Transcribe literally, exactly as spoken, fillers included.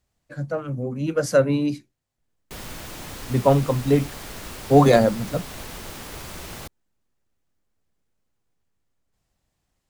खत्म होगी बस अभी, बीकॉम कंप्लीट हो गया है मतलब।